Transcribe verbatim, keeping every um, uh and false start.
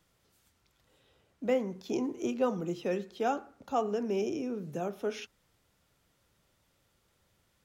Benkin i Gamlekjørkja kaller vi i Uvdal for